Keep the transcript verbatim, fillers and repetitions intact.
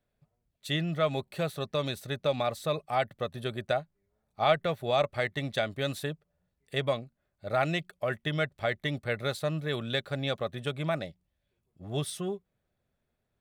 ଚୀନ୍‌ର ମୁଖ୍ୟ ସ୍ରୋତ ମିଶ୍ରିତ ମାର୍ଶଲ ଆର୍ଟ ପ୍ରତିଯୋଗିତା, art of war fighting championship ଏବଂ ରାନିକ୍ ଅଲ୍ଟିମେଟ୍ ଫାଇଟିଂ ଫେଡେରେସନ୍‌ରେ ଉଲ୍ଲେଖନୀୟ ପ୍ରତିଯୋଗୀମାନେ ୱୁଶୁ